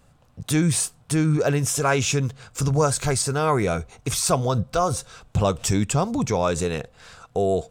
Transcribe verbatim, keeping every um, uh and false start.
do do an installation for the worst case scenario if someone does plug two tumble dryers in it, or